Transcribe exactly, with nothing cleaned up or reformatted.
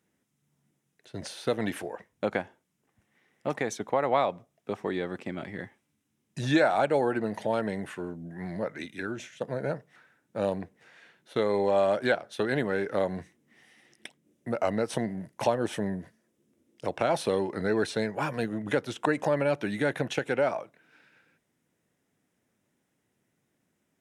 Since seventy-four. Okay. Okay, so quite a while before you ever came out here. Yeah, I'd already been climbing for, what, eight years or something like that. Um, so, uh, yeah, so anyway, um, I met some climbers from El Paso, and they were saying, wow, man, we got this great climbing out there. You got to come check it out.